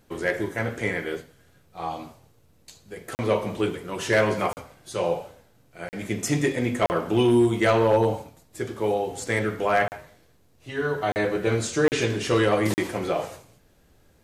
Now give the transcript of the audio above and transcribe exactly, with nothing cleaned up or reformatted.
exactly what kind of paint it is. Um, it comes out completely, no shadows, nothing. So, uh, and you can tint it any color, blue, yellow, typical, standard black. Here I have a demonstration to show you how easy it comes out.